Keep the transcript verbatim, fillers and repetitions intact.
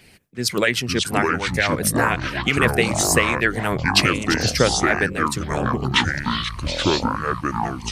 this relationship's this not going to work out. It's not, even if they say they're going to change, because trust me, I've been there too, bro.